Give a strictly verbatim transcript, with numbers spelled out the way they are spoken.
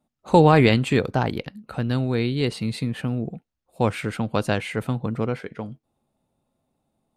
后蛙螈具有大眼，可能为夜行性生物，或是生活在十分浑浊的水中。